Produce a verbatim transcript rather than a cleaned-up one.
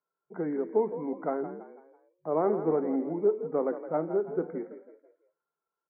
que pels lucans abans de la vinguda d'Alexandre d'Epir.